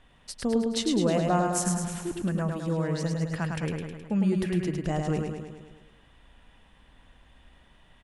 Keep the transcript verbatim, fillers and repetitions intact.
Told too about some footmen of yours in the country, whom you treated badly.